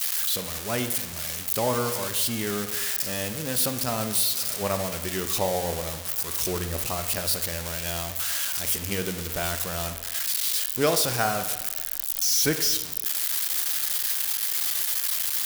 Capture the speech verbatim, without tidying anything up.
So my wife and my daughter are here, and you know, sometimes when I'm on a video call or when I'm recording a podcast like I am right now, I can hear them in the background. We also have six